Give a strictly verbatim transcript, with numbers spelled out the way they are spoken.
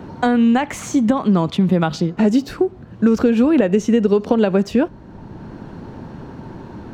Un accident... Non, tu me fais marcher. Pas du tout. L'autre jour, il a décidé de reprendre la voiture.